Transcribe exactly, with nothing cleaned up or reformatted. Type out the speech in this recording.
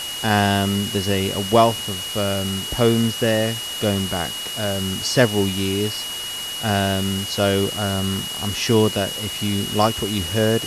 Um, there's a, a wealth of um, poems there going back um, several years. Um, so um, I'm sure that if you liked what you heard,